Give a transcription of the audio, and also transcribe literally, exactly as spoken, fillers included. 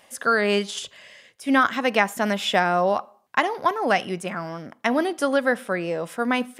discouraged to not have a guest on the show. I don't want to let you down. I want to deliver for you, for my